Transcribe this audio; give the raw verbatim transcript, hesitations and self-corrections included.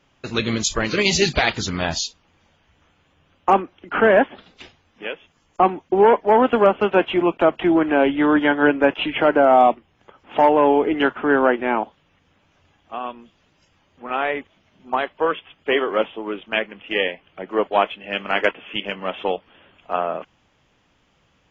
ligament sprains. I mean, his, his back is a mess. Um, Chris? Yes? Um, what, what were the wrestlers that you looked up to when uh, you were younger and that you try to uh, follow in your career right now? Um, when I, my first favorite wrestler was Magnum T A. I grew up watching him, and I got to see him wrestle uh,